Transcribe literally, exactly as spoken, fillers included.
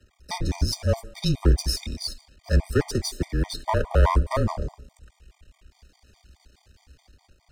Pages have key vertices and vertex figures that are the bundle.